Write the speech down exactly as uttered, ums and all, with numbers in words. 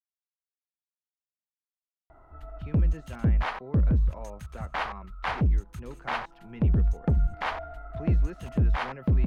human design for us all dot com to get your no-cost mini report. Please listen to this wonderfully